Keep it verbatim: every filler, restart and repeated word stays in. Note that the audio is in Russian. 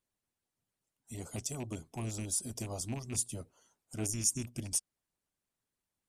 Я хотел бы, пользуясь этой возможностью, разъяснить принципиальный вопрос.